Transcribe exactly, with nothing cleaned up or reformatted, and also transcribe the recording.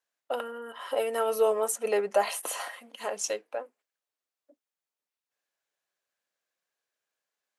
Ah, evin havası olması bile bir dert gerçekten.